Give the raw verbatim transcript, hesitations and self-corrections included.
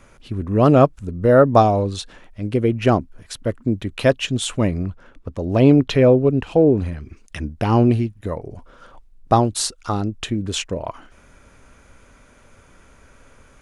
He would run up the bare boughs and give a jump, expecting to catch and swing, but the lame tail wouldn't hold him, and down he'd go, bounce onto the straw.